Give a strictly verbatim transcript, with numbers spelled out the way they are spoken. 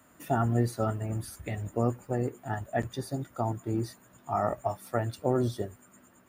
Family surnames in Berkeley and adjacent counties are of French origin.